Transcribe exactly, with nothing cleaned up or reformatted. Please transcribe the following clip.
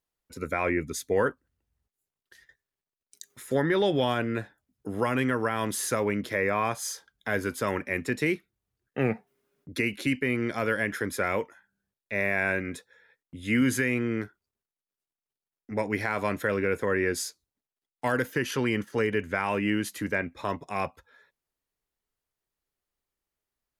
to the value of the sport. Formula One running around sowing chaos as its own entity, mm. gatekeeping other entrants out, and using what we have on Fairly Good Authority as artificially inflated values to then pump up